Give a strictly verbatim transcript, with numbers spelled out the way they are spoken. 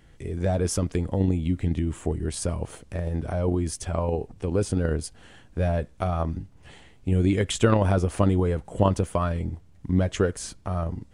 that is something only you can do for yourself. And I always tell the listeners that, um, you know, the external has a funny way of quantifying metrics. Um,